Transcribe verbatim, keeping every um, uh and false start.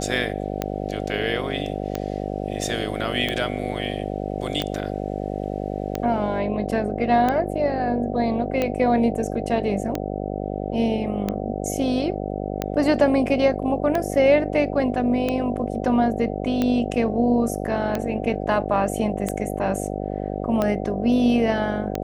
sé, yo te veo y, y se ve una vibra muy bonita. Ay, muchas gracias. Bueno, qué, qué bonito escuchar eso. Em, sí, pues yo también quería como conocerte. Cuéntame un poquito más de ti, qué buscas, en qué etapa sientes que estás como de tu vida.